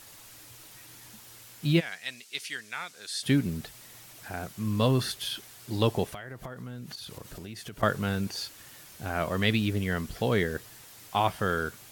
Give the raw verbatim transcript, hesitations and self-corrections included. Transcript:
Yeah, and if you're not a student, uh, most local fire departments or police departments, uh, or maybe even your employer, offer